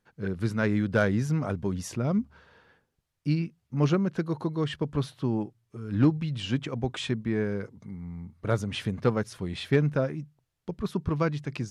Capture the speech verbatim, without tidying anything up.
wyznaje judaizm albo islam i możemy tego kogoś po prostu lubić, żyć obok siebie, razem świętować swoje święta i po prostu prowadzić takie